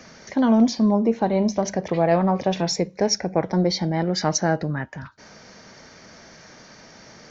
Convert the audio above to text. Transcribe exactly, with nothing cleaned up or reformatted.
Els canelons són molt diferents dels que trobareu en altres receptes que porten beixamel o salsa de tomata.